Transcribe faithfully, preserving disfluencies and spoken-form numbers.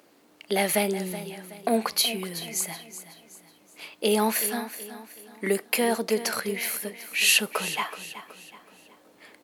la vanille onctueuse, et enfin le cœur de truffe chocolat.